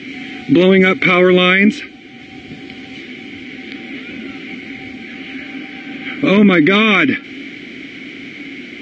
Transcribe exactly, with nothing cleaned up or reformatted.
blowing up power lines. Oh my God.